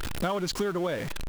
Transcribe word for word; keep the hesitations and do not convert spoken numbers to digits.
Now it is cleared away.